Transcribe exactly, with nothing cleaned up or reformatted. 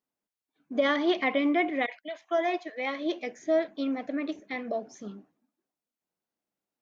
There he attended Radcliffe College, where he excelled in mathematics and boxing.